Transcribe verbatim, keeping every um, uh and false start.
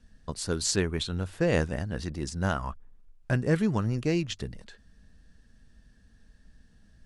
Not so serious an affair then as it is now, and everyone engaged in it.